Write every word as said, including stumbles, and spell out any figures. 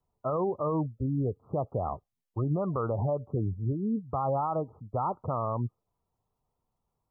O O B at checkout. Remember to head to z biotics dot com